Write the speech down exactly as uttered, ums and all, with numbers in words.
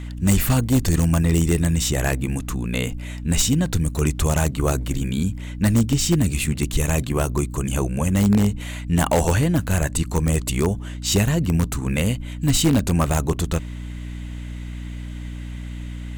na ibangĩtwo irumanĩrĩire na nĩ cia rangi mũtune na ciĩna tũmĩkori twa rangi wa ngirini na ningĩ ciĩna gĩcunjĩ kĩa rangi wa ngoikoni hau mwena-inĩ na oho hena karati ikometio cia rangi mũtune na ciĩna tũmathangũ tũta